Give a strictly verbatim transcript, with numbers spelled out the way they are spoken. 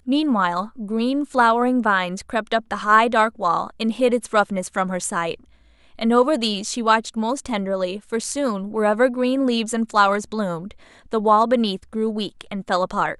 Meanwhile, green flowering vines crept up the high dark wall and hid its roughness from her sight. And over these she watched most tenderly, for soon, wherever green leaves and flowers bloomed, the wall beneath grew weak and fell apart.